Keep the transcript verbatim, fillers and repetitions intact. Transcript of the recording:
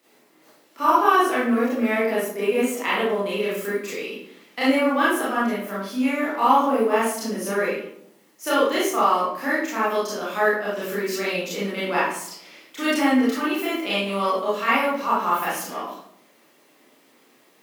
Pawpaws are North America's biggest edible native fruit tree, and they were once abundant from here all the way west to Missouri. So this fall, Kurt traveled to the heart of the fruits range in the Midwest to attend the twenty-fifth Annual Ohio Pawpaw Festival.